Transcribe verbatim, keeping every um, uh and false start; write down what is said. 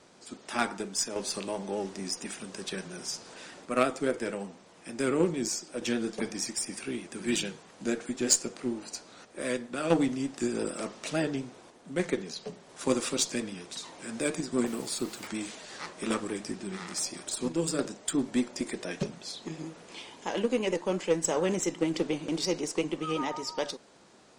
to tag themselves along all these different agendas, but rather to have their own. And their own is Agenda twenty sixty-three, the vision that we just approved. And now we need uh, a planning mechanism for the first ten years. And that is going also to be elaborated during this year. So those are the two big ticket items. Mm-hmm. Uh, looking at the conference, uh, when is it going to be? And you said it's going to be here in Addis Ababa.